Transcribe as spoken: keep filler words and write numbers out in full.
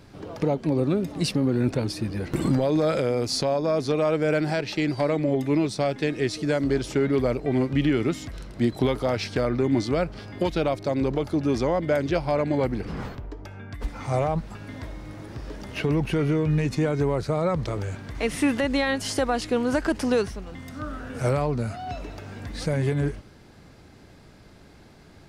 bırakmalarını, içmemelerini tavsiye ediyorum. Vallahi e, sağlığa zarar veren her şeyin haram olduğunu zaten eskiden beri söylüyorlar, onu biliyoruz. Bir kulak aşikarlığımız var. O taraftan da bakıldığı zaman bence haram olabilir. Haram. Çoluk çocuğun ne ihtiyacı varsa haram tabii. E siz de Diyanet İşleri Başkanımıza katılıyorsunuz. Herhalde. Sen şimdi